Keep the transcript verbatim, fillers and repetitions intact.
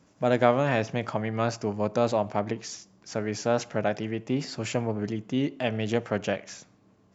but the government has made commitments to voters on public services productivity social mobility and major projects